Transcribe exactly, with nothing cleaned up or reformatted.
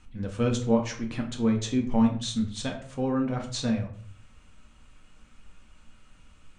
In the first watch we kept away two points and set fore and aft sail.